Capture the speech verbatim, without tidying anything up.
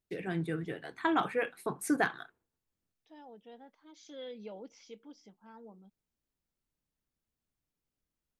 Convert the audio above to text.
学生，你觉不觉得他老是讽刺咱们？对，我觉得他是尤其不喜欢我们